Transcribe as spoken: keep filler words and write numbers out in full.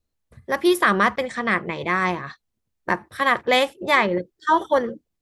แล้วพี่สามารถเป็นขนาดไหนได้อะแบบขนาดเล็กใหญ่หรือเท่าคน